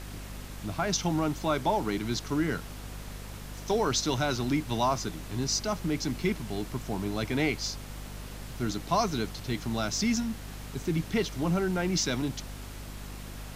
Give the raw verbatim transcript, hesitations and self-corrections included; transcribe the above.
and the highest home run fly ball rate of his career. Thor still has elite velocity, and his stuff makes him capable of performing like an ace. If there's a positive to take from last season, it's that he pitched one hundred ninety-seven and two